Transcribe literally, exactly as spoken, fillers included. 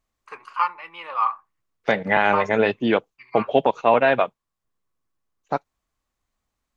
ถึงขั้นไอ้นี่เลยเหรอแต่งงานอะไรมาสกันเลยพี่แบบผมคบกับเขาได้แบบสัก